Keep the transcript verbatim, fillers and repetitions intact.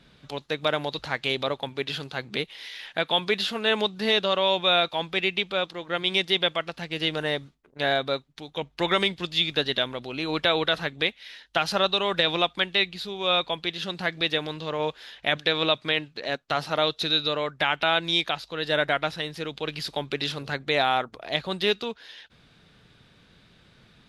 প্রত্যেকবারের মতো থাকে, এবারও কম্পিটিশন থাকবে। কম্পিটিশনের মধ্যে ধরো কম্পিটিটিভ প্রোগ্রামিং এর যে ব্যাপারটা থাকে, যে মানে প্রোগ্রামিং প্রতিযোগিতা যেটা আমরা বলি, ওটা ওটা থাকবে। তাছাড়া ধরো ডেভেলপমেন্টের কিছু কম্পিটিশন থাকবে, যেমন ধরো অ্যাপ ডেভেলপমেন্ট। তাছাড়া হচ্ছে যে ধরো ডাটা নিয়ে কাজ করে যারা, ডাটা সায়েন্সের উপরে কিছু কম্পিটিশন থাকবে। আর এখন যেহেতু